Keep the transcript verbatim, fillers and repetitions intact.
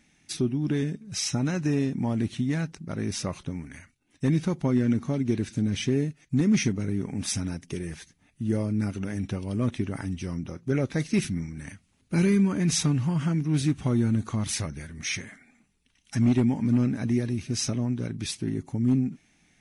صدور سند مالکیت برای ساختمونه. یعنی تا پایان کار گرفته نشه نمیشه برای اون سند گرفت یا نقل و انتقالاتی رو انجام داد، بلا تکلیف میمونه. برای ما انسان‌ها هم روزی پایان کار صادر میشه. امیر مؤمنان علی علیه السلام در بیست و یکمین